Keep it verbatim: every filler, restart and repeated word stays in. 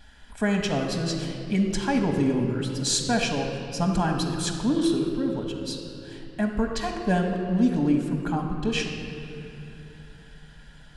Franchises entitle the owners to special, sometimes exclusive privileges, and protect them legally from competition.